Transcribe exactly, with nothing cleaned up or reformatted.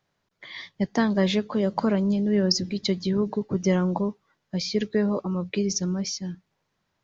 yatangaje ko yakoranye n'ubuyobozi bw'icyo gihugu kugira ngo hashyirweho amabwiriza mashya